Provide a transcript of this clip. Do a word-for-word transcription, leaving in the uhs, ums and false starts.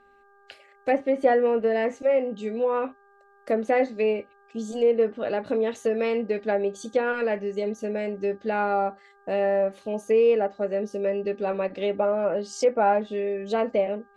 Pas spécialement de la semaine, du mois. Comme ça, je vais cuisiner le, la première semaine de plats mexicains, la deuxième semaine de plats euh, français, la troisième semaine de plats maghrébins. Je sais pas, je, j'alterne.